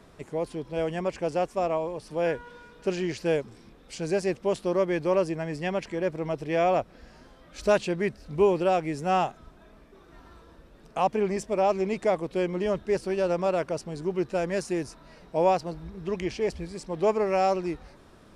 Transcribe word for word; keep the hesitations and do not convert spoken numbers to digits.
Odsutno, evo, Njemačka zatvara svoje tržište, šezdeset posto robe dolazi nam iz Njemačke repromaterijala. Šta će biti, Bog dragi zna. April nismo radili nikako, to je milion petsto hiljada maraka smo izgubili taj mjesec, ova smo drugi šest mjeseci smo dobro radili.